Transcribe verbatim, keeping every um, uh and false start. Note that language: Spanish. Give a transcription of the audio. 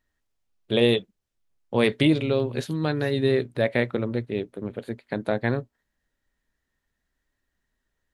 Le, o de Pirlo, es un man ahí de, de acá de Colombia que pues me parece que canta bacano.